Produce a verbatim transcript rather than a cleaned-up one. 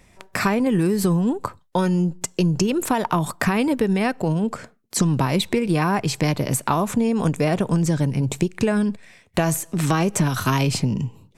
keine Lösung und in dem Fall auch keine Bemerkung, zum Beispiel, ja, ich werde es aufnehmen und werde unseren Entwicklern das weiterreichen.